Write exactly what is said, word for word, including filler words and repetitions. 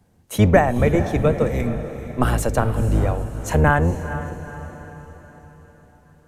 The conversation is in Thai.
ที่แบรนด์ไม่ได้คิดว่าตัวเองมหัศจรรย์คนเดียวฉะนั้น